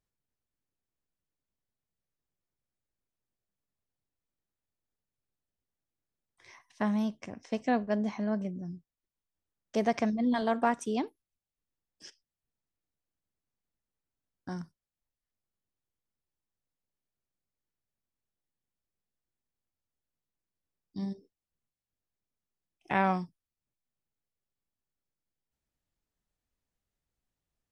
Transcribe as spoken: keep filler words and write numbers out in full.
فهمك، فكرة بجد حلوة جدا. كده كملنا الأربع أيام. اه. مم. اه.